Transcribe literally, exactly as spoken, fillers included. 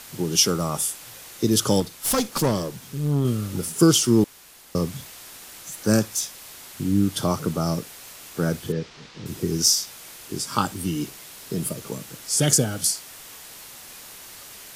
with the shirt off. It is called Fight Club. Mm. The first rule of that you talk about Brad Pitt and his his hot V in Fight Club. Sex abs.